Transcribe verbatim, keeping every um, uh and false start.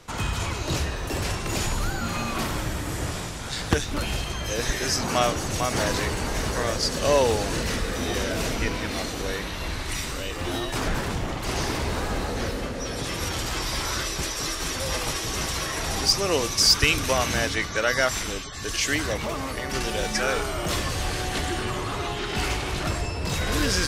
This is my my magic. Cross. Oh, yeah, getting him out the way right now. This little stink bomb magic that I got from the, the tree level ain't really that tight. What is this